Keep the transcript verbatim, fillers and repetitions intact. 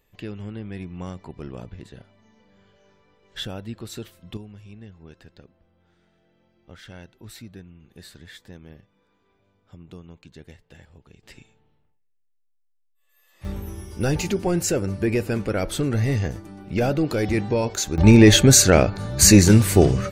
कि उन्होंने मेरी मां को बुलवा भेजा। शादी को सिर्फ दो महीने हुए थे तब, और शायद उसी दिन इस रिश्ते में हम दोनों की जगह तय हो गई थी। बानवे पॉइंट सात बिग एफ एम पर आप सुन रहे हैं यादों का idiot box with Nilesh Mishra season four.